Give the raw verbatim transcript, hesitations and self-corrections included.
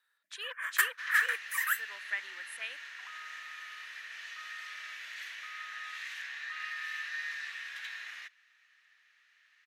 Cheep, cheep, cheep, little Freddy would say.